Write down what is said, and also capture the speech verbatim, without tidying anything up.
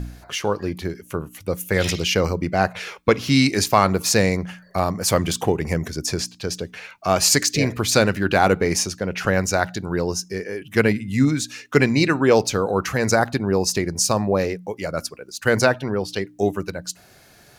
shortly to for, for the fans of the show. He'll be back, but he is fond of saying, um, so I'm just quoting him because it's his statistic, uh, sixteen percent of your database is going to transact in real estate, going to use, going to need a realtor or transact in real estate in some way. Oh, yeah, that's what it is. Transact in real estate over the next